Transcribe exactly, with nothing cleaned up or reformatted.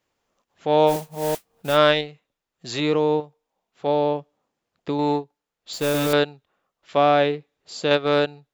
four nine zero four two seven five seven